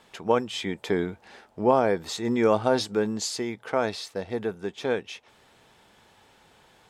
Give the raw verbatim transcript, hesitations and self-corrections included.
wants you to. Wives, in your husbands, see Christ, the head of the church.